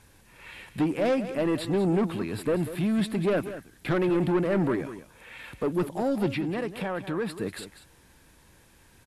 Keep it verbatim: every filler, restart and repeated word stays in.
The egg and its new nucleus then fuse together, turning into an embryo. But with all the genetic characteristics